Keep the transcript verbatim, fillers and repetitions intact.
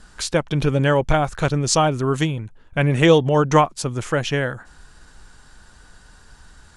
stepped into the narrow path cut in the side of the ravine, and inhaled more draughts of the fresh air.